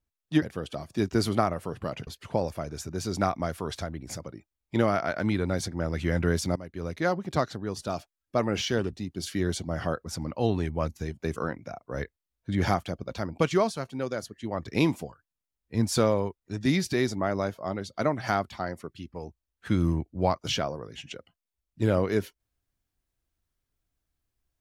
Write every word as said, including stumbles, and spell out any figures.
You're, right, first off, this was not our first project. Let's qualify this, that this is not my first time meeting somebody. You know, I, I meet a nice man like you, Andres, and I might be like, yeah, we can talk some real stuff, but I'm going to share the deepest fears of my heart with someone only once they've, they've earned that, right? Because you have to put that time in. But you also have to know that's what you want to aim for. And so these days in my life, Andres, I don't have time for people who want the shallow relationship. You know, if